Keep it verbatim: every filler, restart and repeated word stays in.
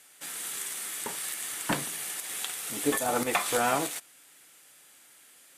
and give that a mix around.